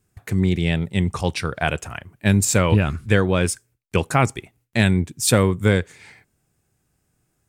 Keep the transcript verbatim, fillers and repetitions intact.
comedian in culture at a time. And so yeah. there was Bill Cosby. And so the